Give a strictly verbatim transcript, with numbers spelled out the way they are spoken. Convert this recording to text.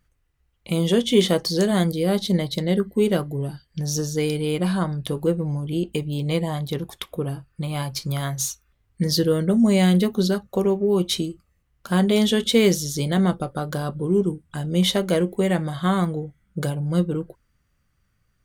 Enjoki ishatu z'erangi ya kinekye n'erikwiragura nizizereera aha mutwe gw'ebimuri ebyine erangi erikutukura n'eya kinyaatsi. Nizironda omweyangye kuza kukora obwoki kandi enjoki ezi ziine amapapa ga bururu, amaisho agarikwera mahango garimu ebirikwiragura.